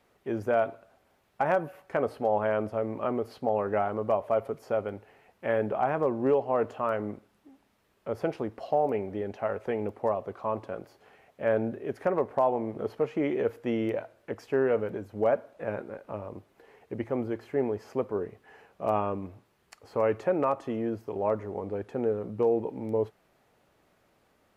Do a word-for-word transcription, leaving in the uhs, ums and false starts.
is that I have kind of small hands. I'm, I'm a smaller guy. I'm about five foot seven, and I have a real hard time essentially palming the entire thing to pour out the contents. And it's kind of a problem, especially if the exterior of it is wet, and um, it becomes extremely slippery. Um, so I tend not to use the larger ones. I tend to build most